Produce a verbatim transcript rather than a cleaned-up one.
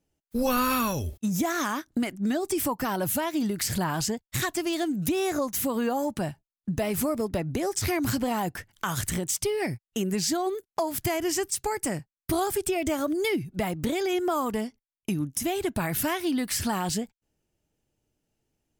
Wauw! Ja, met multivocale Varilux glazen gaat er weer een wereld voor u open. Bijvoorbeeld bij beeldschermgebruik, achter het stuur, in de zon of tijdens het sporten. Profiteer daarom nu bij Brillen in Mode. Uw tweede paar Varilux glazen